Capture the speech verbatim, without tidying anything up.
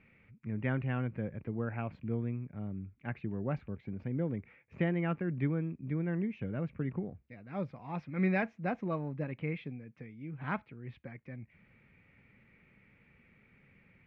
you know, downtown at the at the warehouse building, um, actually where Wes works in the same building, standing out there doing doing their news show. That was pretty cool. Yeah, that was awesome. I mean, that's that's a level of dedication that uh, you have to respect. And